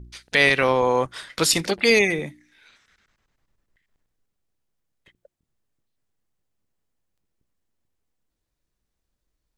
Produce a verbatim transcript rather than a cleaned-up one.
Pero, pues siento que,